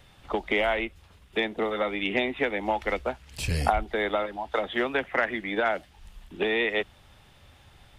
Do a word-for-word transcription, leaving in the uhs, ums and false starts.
que hay dentro de la dirigencia demócrata, sí, ante la demostración de fragilidad de